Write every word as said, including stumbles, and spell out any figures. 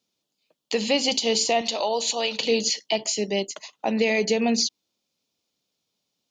The Visitor Center also includes exhibits, and there are demonstrations